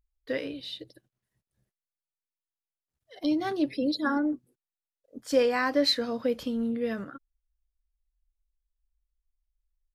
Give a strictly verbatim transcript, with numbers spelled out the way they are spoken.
对，是的。诶，那你平常解压的时候会听音乐吗？